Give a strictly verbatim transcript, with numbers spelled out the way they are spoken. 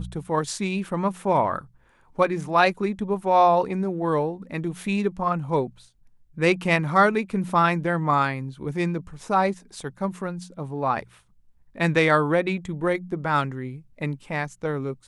to foresee from afar what is likely to befall in the world and to feed upon hopes, they can hardly confine their minds within the precise circumference of life, and they are ready to break the boundary and cast their looks